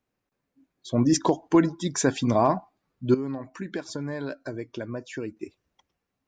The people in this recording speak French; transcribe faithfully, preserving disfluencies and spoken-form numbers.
Son discours politique s'affinera, devenant plus personnel avec la maturité.